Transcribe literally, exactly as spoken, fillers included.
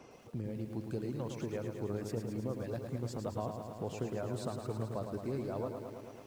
මෙවැනි පුද්ගලයන් ඕස්ට්‍රේලියාවේ පුරවැසියන් වීම වැළැක්වීම සඳහා ඕස්ට්‍රේලියානු සංක්‍රමණ පද්ධතිය යවත්